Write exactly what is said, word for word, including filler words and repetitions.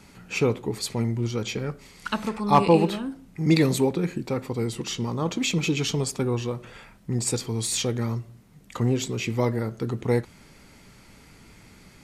środków w swoim budżecie. A proponuje A powód ile? Milion złotych i ta kwota jest utrzymana. Oczywiście my się cieszymy z tego, że ministerstwo dostrzega konieczność i wagę tego projektu.